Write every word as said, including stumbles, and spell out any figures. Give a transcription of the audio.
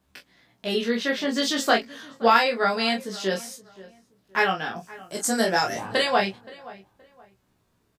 age restrictions. It's just like Y A romance is just, I don't know. It's something about it. But anyway,